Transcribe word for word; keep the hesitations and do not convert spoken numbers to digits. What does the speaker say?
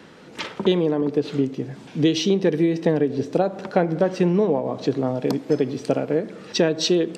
eminamente subiective. Deși interviul este înregistrat, candidații nu au acces la înregistrare, ceea ce